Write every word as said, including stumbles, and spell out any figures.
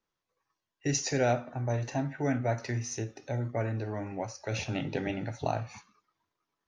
He stood up, and by the time he went back to his seat everybody in the room was questioning the meaning of life.